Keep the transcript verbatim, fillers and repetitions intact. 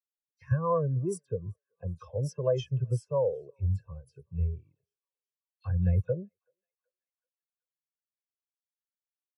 power and wisdom, and consolation to the soul in times of need. I'm Nathan.